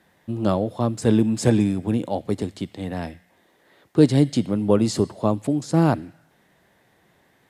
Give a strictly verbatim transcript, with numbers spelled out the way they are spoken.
เหงาความสลึมสลือพวกนี้ออกไปจากจิตให้ได้เพื่อจะให้จิตมันบริสุทธิ์ความฟุ้งซ่าน